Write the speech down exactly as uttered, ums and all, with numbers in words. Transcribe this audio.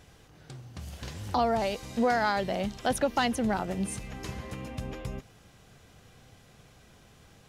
All right, where are they? Let's go find some robins.